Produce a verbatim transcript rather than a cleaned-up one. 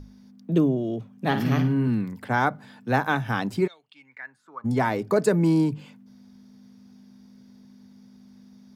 ดูนะคะอืมครับและอาหารที่เรากินกันส่วนใหญ่ก็จะมี